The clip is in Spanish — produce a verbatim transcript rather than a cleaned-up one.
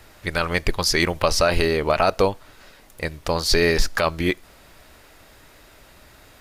finalmente conseguir un pasaje barato. Entonces cambié,